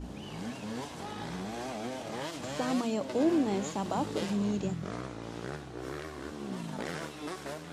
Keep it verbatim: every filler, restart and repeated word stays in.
Самая умная собака в мире.